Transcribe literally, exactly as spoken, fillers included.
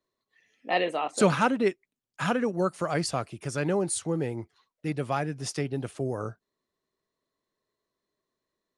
That is awesome. So how did it, how did it work for ice hockey? Because I know in swimming, they divided the state into four.